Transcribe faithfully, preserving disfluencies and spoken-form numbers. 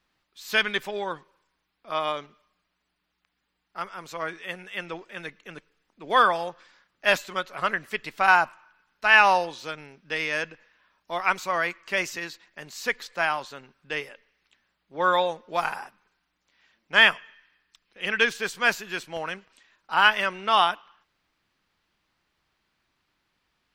seventy-four. Uh, I'm, I'm sorry. In in the in the in the, the world, estimates one hundred fifty-five thousand dead, or I'm sorry, cases, and six thousand dead worldwide. Now, to introduce this message this morning, I am not